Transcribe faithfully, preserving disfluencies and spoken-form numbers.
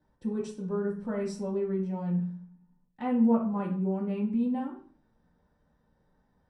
To which the bird of prey slowly rejoined, "And what might your name be now?"